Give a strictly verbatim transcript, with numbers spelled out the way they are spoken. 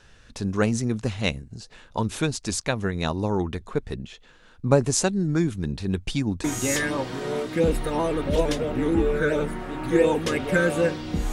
and raising of the hands on first discovering our laureled equipage, by the sudden movement and appeal to down, just all about blue, get on my cousin.